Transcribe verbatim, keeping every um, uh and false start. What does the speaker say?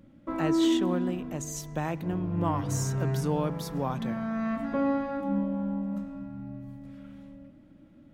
As surely as sphagnum moss absorbs water.